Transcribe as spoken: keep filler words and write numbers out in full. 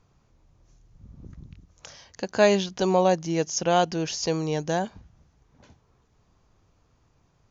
какая же ты молодец радуешься мне да